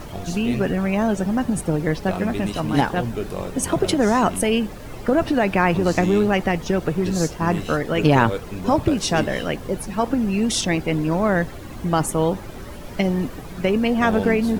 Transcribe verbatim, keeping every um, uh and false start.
Maybe, but in reality, it's like, I'm not going to steal your stuff. You're not going to steal my no. stuff. Just help each other out. Say, go up to that guy who's like, I really like that joke, but here's another tag for it. Like, yeah. help each other. Like, it's helping you strengthen your muscle, and they may have a great new